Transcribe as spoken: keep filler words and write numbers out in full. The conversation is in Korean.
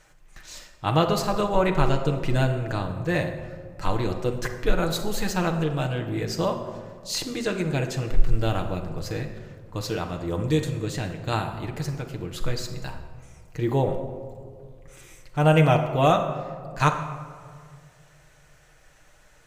아마도 사도 바울이 받았던 비난 가운데 바울이 어떤 특별한 소수의 사람들만을 위해서 신비적인 가르침을 베푼다라고 하는 것에 것을 아마도 염두에 둔 것이 아닐까 이렇게 생각해 볼 수가 있습니다. 그리고 하나님 앞과 각